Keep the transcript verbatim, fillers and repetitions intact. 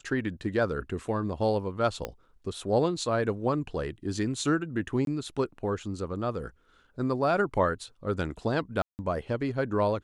treated together to form the hull of a vessel. The swollen side of one plate is inserted between the split portions of another, and the latter parts are then clamped down by heavy hydraulic